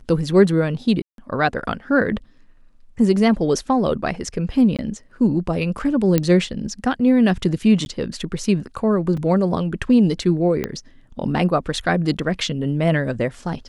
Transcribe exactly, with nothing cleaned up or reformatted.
Though his words were unheeded, or rather unheard, his example was followed by his companions, who, by incredible exertions, got near enough to the fugitives to perceive that Korra was borne along between the two warriors, while Magua prescribed the direction and manner of their flight.